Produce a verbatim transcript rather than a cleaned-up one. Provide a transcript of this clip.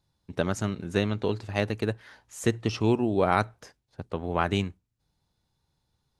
انت مثلا زي ما انت قلت في حياتك كده ست شهور وقعدت، طب وبعدين؟